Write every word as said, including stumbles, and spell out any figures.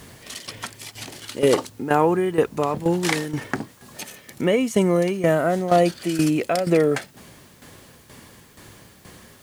it melted, it bubbled, and amazingly, uh, unlike the other